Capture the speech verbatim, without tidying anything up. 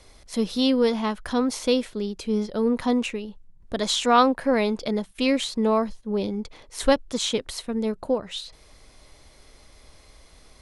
so he would have come safely to his own country. But a strong current and a fierce north wind swept the ships from their course.